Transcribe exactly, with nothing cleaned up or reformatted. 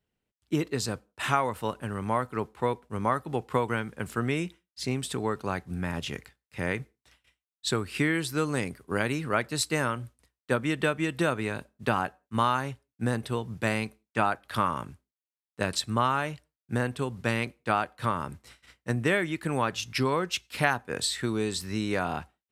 It is a powerful and remarkable, pro remarkable program, and for me, seems to work like magic, okay? So here's the link. Ready? Write this down. w w w dot my mental bank dot com. That's my mental bank dot com. And there you can watch George Kappas, who is the uh,